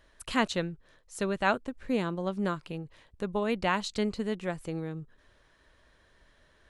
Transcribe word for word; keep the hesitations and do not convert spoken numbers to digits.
Catch him!" So without the preamble of knocking, the boy dashed into the dressing room.